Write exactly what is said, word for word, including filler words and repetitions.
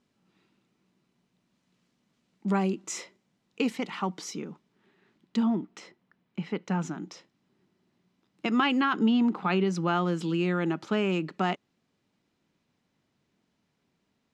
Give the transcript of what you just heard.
Write if it helps you. Don't if it doesn't. It might not mean quite as well as Lear in a Plague, but